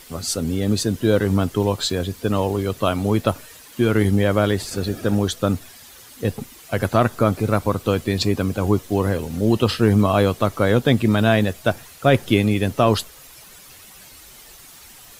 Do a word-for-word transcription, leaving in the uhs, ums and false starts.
Niemisen työryhmän tuloksia, sitten on ollut jotain muita työryhmiä välissä. Sitten muistan, että aika tarkkaankin raportoitiin siitä, mitä huippu-urheilun muutosryhmä ajoi takaa. Jotenkin mä näin, että kaikkien niiden taustalla